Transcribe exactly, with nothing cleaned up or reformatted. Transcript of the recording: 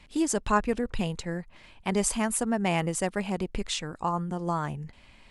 He is a popular painter and as handsome a man as ever had a picture on the line.